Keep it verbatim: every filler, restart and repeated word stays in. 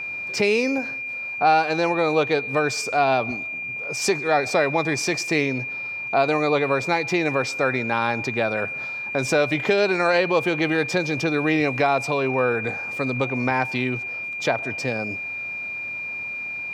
fifteen, uh, and then we're going to look at verse, um, six, sorry, one through sixteen. Uh, then we're going to look at verse nineteen and verse thirty-nine together. And so if you could and are able, if you'll give your attention to the reading of God's holy word from the book of Matthew, chapter ten.